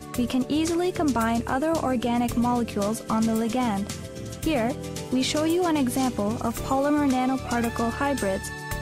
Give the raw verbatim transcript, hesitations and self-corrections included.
We can easily combine other organic molecules on the ligand. Here, we show you an example of polymer nanoparticle hybrids